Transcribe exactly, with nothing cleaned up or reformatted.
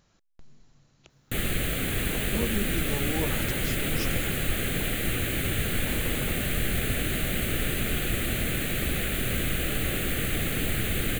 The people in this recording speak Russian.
Вроде договора, толстушка.